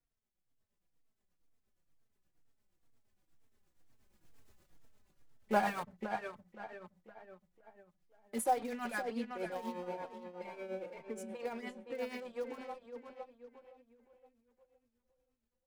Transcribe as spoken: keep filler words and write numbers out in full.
Claro, claro, claro, claro, claro. Esa yo no la vi, pero eh, específicamente yo, yo, yo, yo, yo